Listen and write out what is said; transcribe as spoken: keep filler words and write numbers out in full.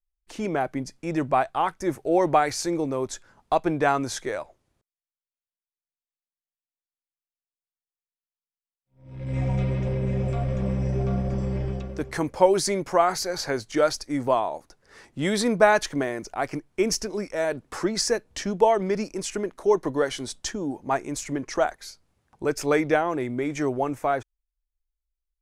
key mappings either by octave or by single notes up and down the scale. The composing process has just evolved. Using batch commands, I can instantly add preset two-bar MIDI instrument chord progressions to my instrument tracks. Let's lay down a major one five